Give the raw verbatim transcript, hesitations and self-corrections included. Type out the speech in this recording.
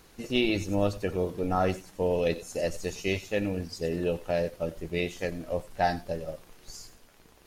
The city is most recognized for its association with the local cultivation of cantaloupes.